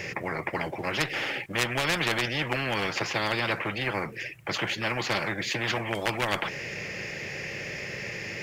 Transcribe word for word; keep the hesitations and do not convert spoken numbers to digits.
pour, pour l'encourager. Mais moi-même, j'avais dit, bon, euh, ça sert à rien d'applaudir, euh, parce que finalement, ça, si les gens vont revoir après